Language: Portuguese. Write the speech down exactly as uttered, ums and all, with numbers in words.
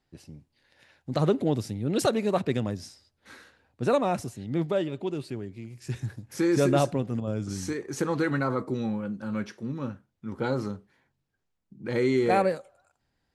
Assim, não tava dando conta, assim. Eu não sabia que eu tava pegando mais. Mas era massa, assim. Meu velho, quando é o seu aí? O que, que você, cê, você andava cê, aprontando mais aí? Você não terminava com a noite com uma, no caso? Daí, Cara, é.